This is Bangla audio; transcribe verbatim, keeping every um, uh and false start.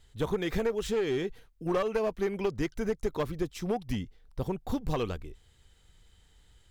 যখন এখানে বসে উড়াল দেওয়া প্লেনগুলো দেখতে দেখতে কফিতে চুমুক দিই, তখন খুব ভালো লাগে।